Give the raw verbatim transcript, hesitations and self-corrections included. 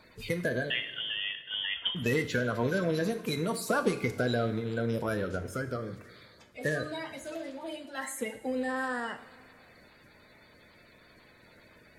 Gente acá, de hecho, en la Facultad de Comunicación, que no sabe que está la, la Uniradio acá. Exactamente. Es eh. una, eso lo vimos en clase, una...